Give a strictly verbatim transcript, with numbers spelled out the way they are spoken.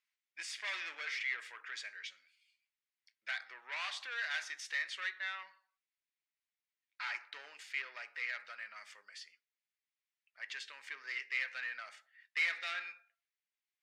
this is probably the worst year for Chris Henderson. That the roster as it stands right now, I don't feel like they have done enough for Missy. I just don't feel they, they have done enough. They have done